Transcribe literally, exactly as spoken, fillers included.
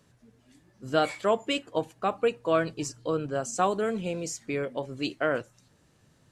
The Tropic of Capricorn is on the southern hemisphere of the Earth.